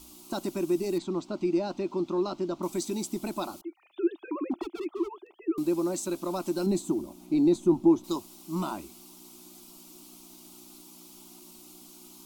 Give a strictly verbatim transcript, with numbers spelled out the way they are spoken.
State per vedere sono state ideate e controllate da professionisti preparati. Non devono essere provate da nessuno, in nessun posto, mai.